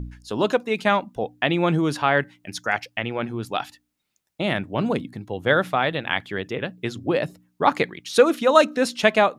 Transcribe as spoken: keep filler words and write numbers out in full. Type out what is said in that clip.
So look up the account, pull anyone who was hired, and scratch anyone who was left. And one way you can pull verified and accurate data is with Rocket Reach. So if you like this, check out